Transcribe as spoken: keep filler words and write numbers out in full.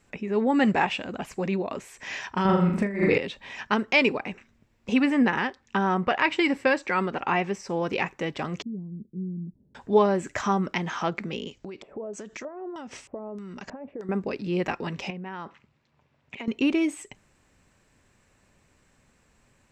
He's a woman basher. That's what he was. Um, very weird. Um, anyway, he was in that. Um, but actually the first drama that I ever saw the actor Jung Ki-young in was Come and Hug Me, which was a drama from, I can't actually remember what year that one came out. And it is